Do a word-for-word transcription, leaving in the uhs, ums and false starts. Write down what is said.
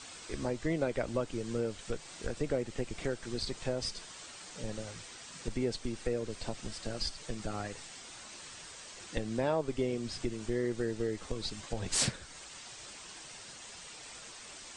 my Green Knight got lucky and lived, but I think I had to take a characteristic test, and um, the B S B failed a toughness test and died. And now the game's getting very, very, very close in points.